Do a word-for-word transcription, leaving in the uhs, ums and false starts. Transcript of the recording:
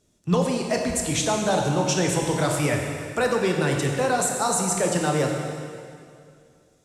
Nový epický štandard nočnej fotografie. Predobjednajte teraz a získajte naviac...